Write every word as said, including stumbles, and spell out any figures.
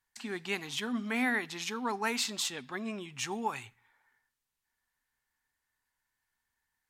ask you again, is your marriage, is your relationship bringing you joy?